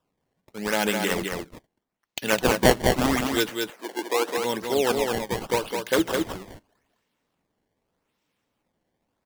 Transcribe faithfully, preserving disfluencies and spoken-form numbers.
when you're not engaged. And I think that's with, with going forward, we're going to start some coaching.